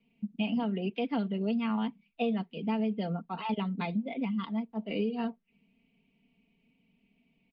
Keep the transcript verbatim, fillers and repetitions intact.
Nghe cũng hợp lý, kết hợp được với nhau ấy. Em là kể ra bây giờ mà có ai làm bánh nữa chẳng hạn ấy, tao thấy ờ,